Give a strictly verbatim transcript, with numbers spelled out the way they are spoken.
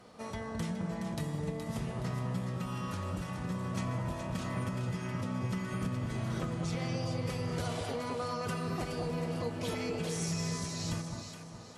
Jane ain't nothing but a painful case.